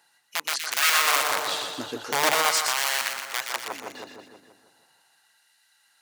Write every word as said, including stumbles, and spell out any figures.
It was clouds, not a cloudless sky and breath of wind.